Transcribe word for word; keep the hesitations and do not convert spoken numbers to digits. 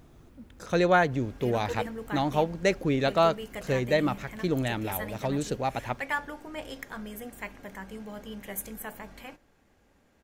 เขาเรียกว่าอยู่ตัวครับน้องเขาได้คุยแล้วก็เคยได้มาพักที่โรงแรมเราแล้วเขารู้สึกว่าประทับ